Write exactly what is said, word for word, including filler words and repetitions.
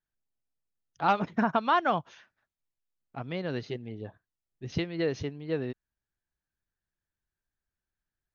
A, a mano, a menos de cien millas. De cien millas, de cien millas, de...